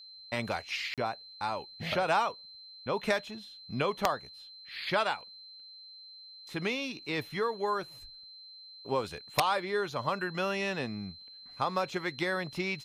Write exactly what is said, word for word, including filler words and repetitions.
and got shut out. Yeah. Shut out. No catches, no targets. Shut out. To me, if you're worth, what was it, five years, one hundred million dollars, and how much of it guaranteed?